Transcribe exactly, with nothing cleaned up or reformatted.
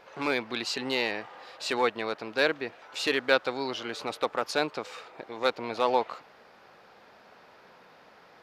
Мы были сильнее сегодня в этом дерби. Все ребята выложились на сто процентов. В этом и залог